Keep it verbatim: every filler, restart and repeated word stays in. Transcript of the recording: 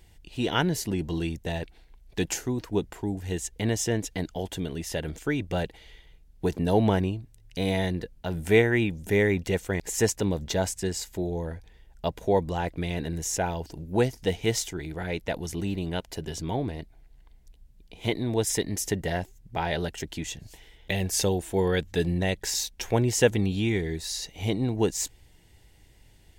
He honestly believed that the truth would prove his innocence and ultimately set him free. But with no money and a very, very different system of justice for a poor black man in the South, with the history, right, that was leading up to this moment, Hinton was sentenced to death by electrocution. And so for the next twenty-seven years, Hinton would